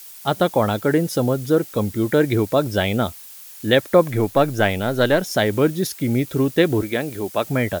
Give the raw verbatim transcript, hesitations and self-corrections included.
आतां कोणाकडेन समज जर कंप्युटर घेवपाक जायना, लॅपटॉप घेवपाक जायना जाल्यार सायबर्ज स्किमी थ्रू ते भुरग्यांक घेवपाक मेळटात.